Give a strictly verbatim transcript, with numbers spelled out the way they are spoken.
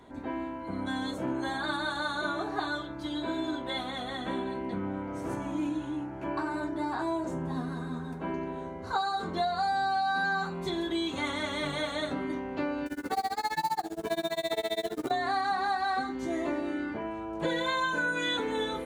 Must know how to bend, sing, understand, hold on to the end. The mountain, the river